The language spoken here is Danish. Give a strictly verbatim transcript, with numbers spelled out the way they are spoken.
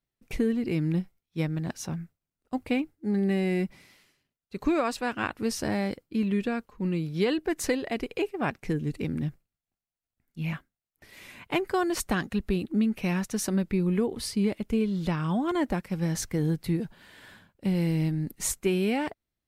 kedeligt emne. Jamen altså, okay, men øh, det kunne jo også være rart, hvis uh, I lyttere kunne hjælpe til, at det ikke var et kedeligt emne. Ja. Yeah. Angående stankelben, min kæreste, som er biolog, siger, at det er larverne, der kan være skadedyr. Øh, stære